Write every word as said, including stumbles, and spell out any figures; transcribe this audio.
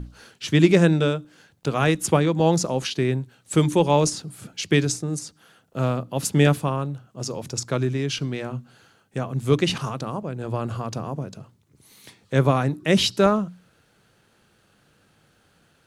Schwierige Hände, drei, zwei Uhr morgens aufstehen, fünf Uhr raus spätestens äh, aufs Meer fahren, also auf das Galiläische Meer. Ja, und wirklich hart arbeiten. Er war ein harter Arbeiter. Er war ein echter